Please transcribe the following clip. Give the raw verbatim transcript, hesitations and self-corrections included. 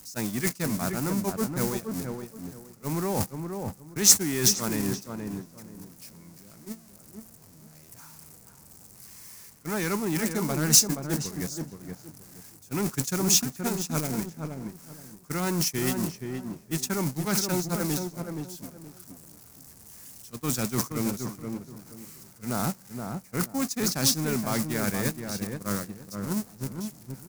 이렇게 말하는 법을 배워야 합니다. 그러므로 그리스도 예수 안에 있는 중요함이 그러나 여러분 이렇게 말할 수 있는지 모르겠어요. 저는 그처럼 실패한 사람이 그러한 죄인이 이처럼 무가치한 사람이 있습니다. 저도 자주 그런 것을 그러나 결코 제 자신을 마귀 아래에 돌아가겠다는